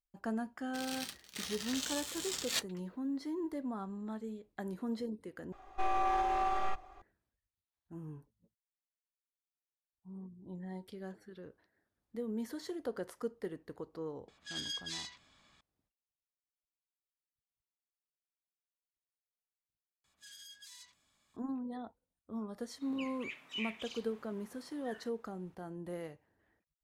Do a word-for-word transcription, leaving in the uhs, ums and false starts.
なかなか自分から取る人って日本人でもあんまり、あ、日本人っていうか、うん、うん、いない気がする。でも味噌汁とか作ってるってことなのかな。うん、いや、うん、私も全く同感。味噌汁は超簡単で、